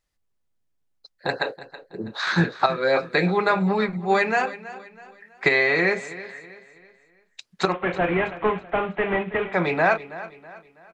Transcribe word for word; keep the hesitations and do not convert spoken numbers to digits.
A ver, tengo una muy buena que es, ¿tropezarías constantemente al caminar